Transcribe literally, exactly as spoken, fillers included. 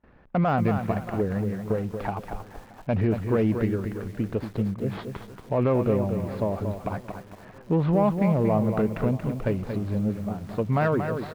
A man in fact wearing a grey cap, and whose grey beard could be distinguished, although they only saw his back, was walking along about twenty paces in advance of Marius.